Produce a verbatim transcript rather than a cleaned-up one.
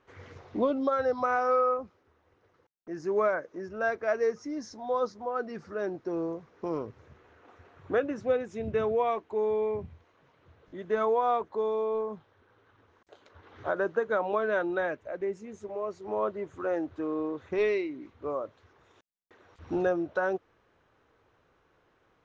Good morning, ma. Is well. It's like I dey see small, small different too. Hmm. When this medicine dey work, oh, e dey work, oh. I dey take am morning and night. I dey see small, small different too. Hey, God. Them thank.